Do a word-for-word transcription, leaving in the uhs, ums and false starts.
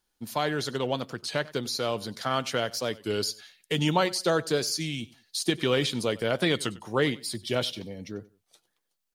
And fighters are going to want to protect themselves in contracts like this. And you might start to see stipulations like that. I think it's a great suggestion, Andrew.